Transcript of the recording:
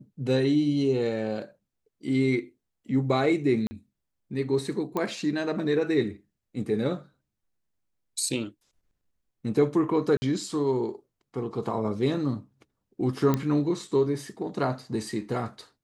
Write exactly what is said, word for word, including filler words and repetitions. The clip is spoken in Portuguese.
Daí, é, e, e o Biden negociou com a China da maneira dele, entendeu? Sim. Então, por conta disso, pelo que eu tava vendo, o Trump não gostou desse contrato, desse trato.